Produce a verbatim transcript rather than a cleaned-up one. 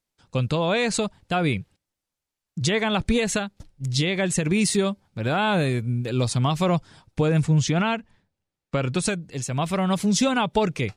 Con todo eso, está bien. Llegan las piezas, llega el servicio, ¿verdad? Los semáforos pueden funcionar, pero entonces el semáforo no funciona. ¿Por qué?